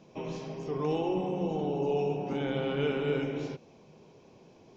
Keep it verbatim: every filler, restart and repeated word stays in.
throw